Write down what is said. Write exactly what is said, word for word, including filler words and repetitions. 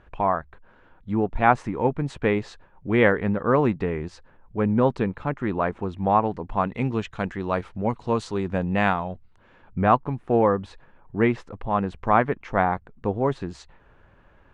Park. You will pass the open space where, in the early days, when Milton country life was modeled upon English country life more closely than now, Malcolm Forbes raced upon his private track the horses